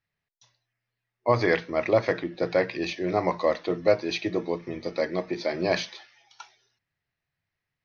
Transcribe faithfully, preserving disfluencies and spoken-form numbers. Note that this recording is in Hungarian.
Azért, mert lefeküdtetek, és ő nem akar többet, és kidobott, mint a tegnapi szennyest?